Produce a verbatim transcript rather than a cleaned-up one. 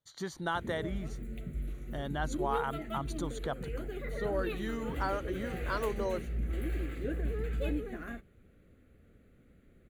It's just not that easy, and that's why I'm I'm still skeptical. So are you? I, are you? I don't know if.